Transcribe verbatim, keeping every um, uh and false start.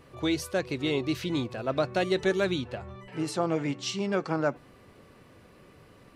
Questa che viene definita la battaglia per la vita. Vi sono vicino con la